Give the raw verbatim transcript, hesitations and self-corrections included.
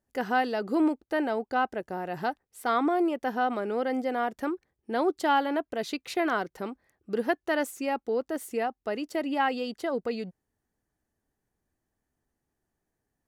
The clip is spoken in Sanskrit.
कः लघुमुक्तनौकाप्रकारः सामान्यतः मनोरञ्जनार्थं, नौचालनप्रशिक्षणार्थं, बृहत्तरस्य पोतस्य परिचर्यायै च उपयुज्यते।